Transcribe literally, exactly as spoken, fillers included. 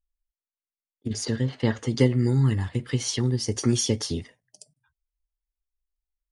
Ils se réfèrent également à la répression de cette initiative.